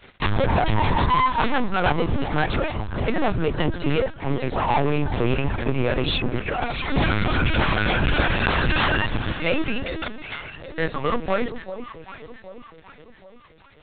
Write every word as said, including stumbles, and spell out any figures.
I'm not having too much. It doesn't make sense to you, and there's always waiting for the other shoe to drop. Maybe there's a little voice.